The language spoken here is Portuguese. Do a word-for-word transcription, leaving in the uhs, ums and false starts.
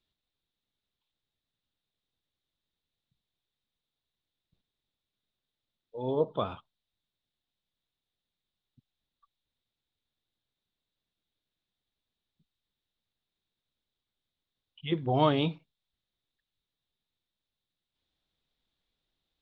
Opa, que bom, hein?